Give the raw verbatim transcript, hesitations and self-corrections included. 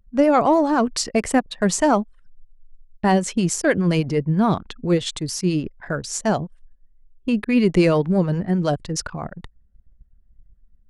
They are all out except herself." As he certainly did not wish to see herself, he greeted the old woman and left his card.